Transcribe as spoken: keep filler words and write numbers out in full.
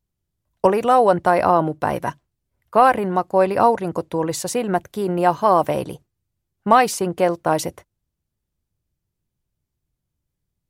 Oli lauantai-aamupäivä. Kaarin makoili aurinkotuolissa silmät kiinni ja haaveili. Maissin keltaiset